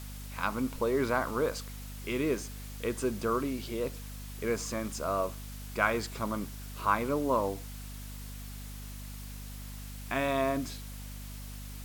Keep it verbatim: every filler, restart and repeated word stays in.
having players at risk. It is. It's a dirty hit in a sense of guys coming high to low. And